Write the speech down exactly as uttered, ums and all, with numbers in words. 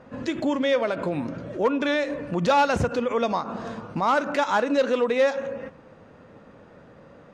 கூர்மையை வளர்க்கும். ஒன்று முஜாலசத்துல் உலமா, மார்க்க அறிஞர்களுடைய